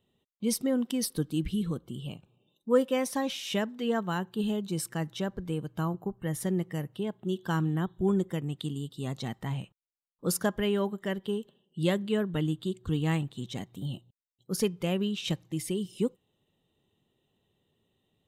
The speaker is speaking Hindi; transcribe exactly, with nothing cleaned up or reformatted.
जिसमें उनकी स्तुति भी होती है। वो एक ऐसा शब्द या वाक्य है जिसका जप देवताओं को प्रसन्न करके अपनी कामना पूर्ण करने के लिए किया जाता है। उसका प्रयोग करके यज्ञ और बलि की क्रियाएं की जाती हैं। उसे दैवी शक्ति से युक्त